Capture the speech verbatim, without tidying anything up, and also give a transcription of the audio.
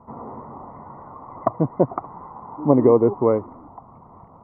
I'm gonna go this way.